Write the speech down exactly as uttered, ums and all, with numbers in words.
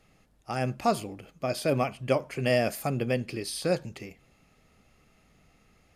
I am puzzled by so much doctrinaire fundamentalist certainty.